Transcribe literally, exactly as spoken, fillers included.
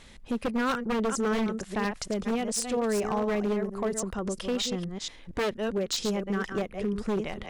He could not rid his mind of the fact that he had a story already in the course of publication, but which he had not yet completed.